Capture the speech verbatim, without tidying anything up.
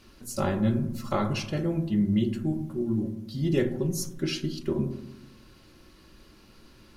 Mit seinen Fragestellungen die Methodologie der Kunstgeschichte und